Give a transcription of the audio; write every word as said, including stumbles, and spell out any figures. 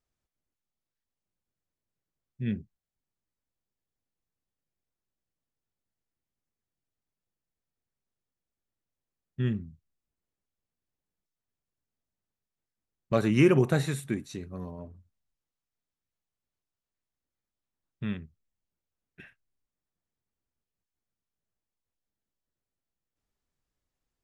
음. 음. 맞아. 이해를 못 하실 수도 있지. 어. 음.